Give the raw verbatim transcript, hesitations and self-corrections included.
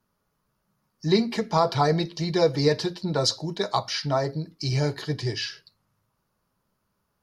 Linke Parteimitglieder werteten das gute Abschneiden eher kritisch.